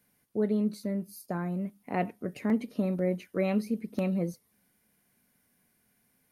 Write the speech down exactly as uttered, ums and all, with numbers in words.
Wittgenstein had returned to Cambridge, Ramsay became his